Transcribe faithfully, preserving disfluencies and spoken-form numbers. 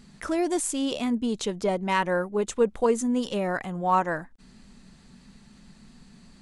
Clear the sea and beach of dead matter which would poison the air and water.